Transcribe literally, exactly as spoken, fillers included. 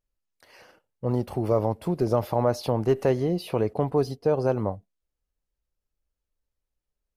On y trouve avant tout des informations détaillées sur les compositeurs allemands.